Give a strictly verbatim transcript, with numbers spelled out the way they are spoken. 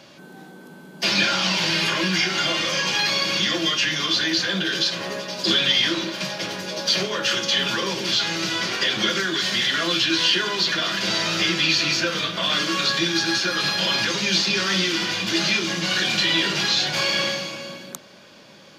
Now, from Chicago, you're watching Jose Sanders, Linda Yu, Sports with Jim Rose, and Weather with meteorologist Cheryl Scott. A B C seven Eyewitness News at seven on W C R U. With you continues.